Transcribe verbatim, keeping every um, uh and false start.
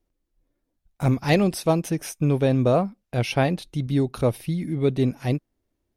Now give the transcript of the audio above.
Am einundzwanzigsten November erscheint die Biografie über den ein